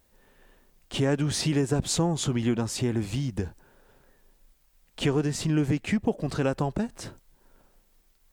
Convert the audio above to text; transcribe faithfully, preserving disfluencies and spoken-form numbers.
qui adoucit les absences au milieu d'un ciel vide, qui redessine le vécu pour contrer la tempête ?